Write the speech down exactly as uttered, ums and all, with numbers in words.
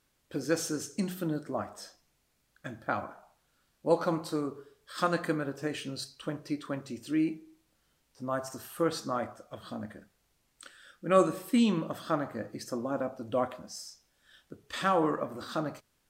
possesses infinite light and power. Welcome to Hanukkah Meditations twenty twenty-three. Tonight's the first night of Hanukkah. We know the theme of Hanukkah is to light up the darkness. The power of the Hanukkah